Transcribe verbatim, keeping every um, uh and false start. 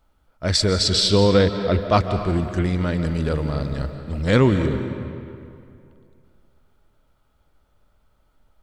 essere assessore al patto per il clima in Emilia Romagna. Non ero io.